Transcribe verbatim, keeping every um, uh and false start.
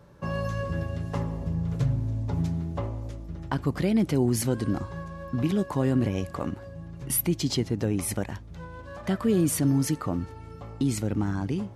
Ako krenete uzvodno, bilo kojom rekom, stići ćete do izvora. Tako je i sa muzikom. Izvor mali,